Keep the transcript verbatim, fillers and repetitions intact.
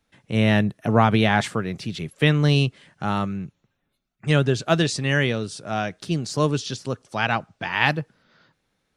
and Robbie Ashford and T J Finley. Um, you know, there's other scenarios. Uh, Keaton Slovis just looked flat out bad.